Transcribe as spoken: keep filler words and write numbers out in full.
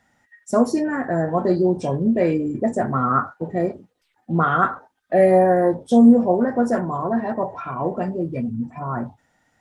首先咧，誒、呃，我哋要準備一隻馬 ，OK？ 馬誒、呃、最好咧，嗰隻馬咧係一個跑緊嘅形態。